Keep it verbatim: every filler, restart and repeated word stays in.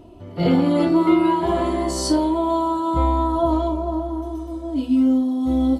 Ever I saw your